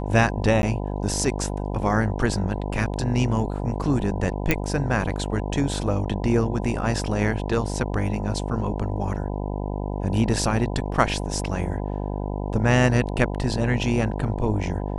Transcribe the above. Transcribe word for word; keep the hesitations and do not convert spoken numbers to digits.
That day, the sixth of our imprisonment, Captain Nemo concluded that Pix and Maddox were too slow to deal with the ice layer still separating us from open water, and he decided to crush this layer. The man had kept his energy and composure,